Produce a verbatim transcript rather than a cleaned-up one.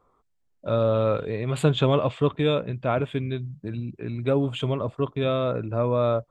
آه يعني مثلا شمال افريقيا، انت عارف ان ال- ال- الجو في شمال افريقيا، الهواء